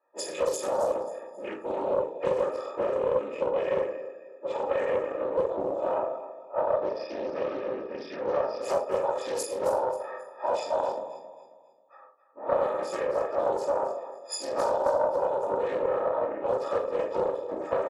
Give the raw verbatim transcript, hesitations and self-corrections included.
situation, du coup, peut-être euh, j'aurais, j'aurais le recours à, à utiliser des joueurs qui ça peut marcher, sinon, franchement, voilà, c'est exactement ça. Sinon, on va recourir à une autre méthode pour faire